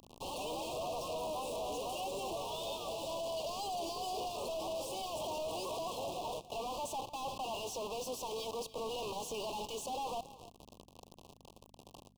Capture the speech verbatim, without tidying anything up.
Trabaja Zapat para resolver sus añejos problemas y garantizar a